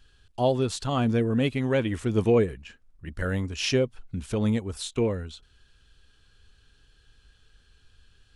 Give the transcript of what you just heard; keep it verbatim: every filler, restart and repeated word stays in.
All this time they were making ready for the voyage, repairing the ship and filling it with stores.